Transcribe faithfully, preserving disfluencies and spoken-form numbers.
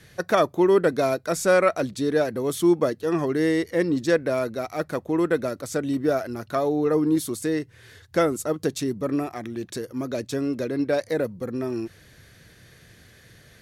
Aka koro daga kasar Algeria da wasu bakin haure 'yan Nijar daga aka koro daga kasar Libya na kawo rauni sosai kan tsabtace birnin Arlit, magajin garin da'irar birnin.